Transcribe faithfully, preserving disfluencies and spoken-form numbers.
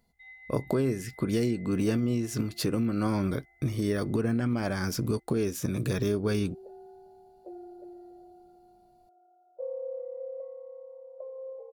Okwezi kuri ahaiguru y'amaizi mukiro munonga nihiragura n'amaranzi g'okwezi nigareebwa ahaiguru.